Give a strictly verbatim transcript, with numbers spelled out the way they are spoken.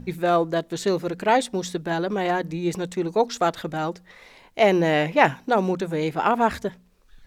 Wel dat we Zilveren Kruis moesten bellen, maar ja, die is natuurlijk ook zwart gebeld. En uh, ja, nou moeten we even afwachten.